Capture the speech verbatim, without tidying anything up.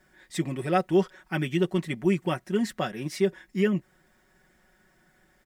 Segundo o relator, a medida contribui com a transparência e